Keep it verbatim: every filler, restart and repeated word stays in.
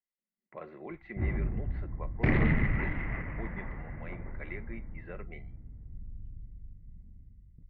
Позвольте мне вернуться к вопросу, поднятому моим коллегой из Армении.